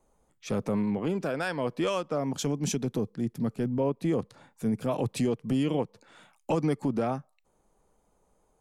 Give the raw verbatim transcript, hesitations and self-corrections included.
כשאתה מורים את העיניים, האותיות, המחשבות משוטטות, להתמקד באותיות. זה נקרא אותיות בהירות. עוד נקודה,